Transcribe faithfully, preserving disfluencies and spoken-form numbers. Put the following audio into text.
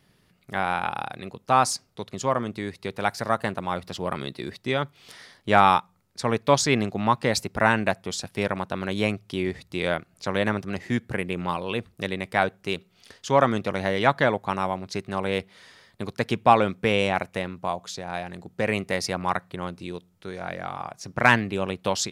ää, niin kuin taas tutkin suoramyyntiyhtiöt ja läksin rakentamaan yhtä suoramyyntiyhtiöä. Ja se oli tosi niin kuin makeasti brändätty se firma, tämmöinen jenkkiyhtiö. Se oli enemmän tämmöinen hybridimalli, eli ne käytti, suoramyynti oli heidän jakelukanava, mutta sitten ne oli, niin kuin teki paljon P R-tempauksia ja niin kuin perinteisiä markkinointijuttuja, ja se brändi oli tosi